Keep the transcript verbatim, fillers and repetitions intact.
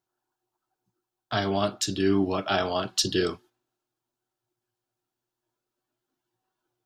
I want to do what I want to do.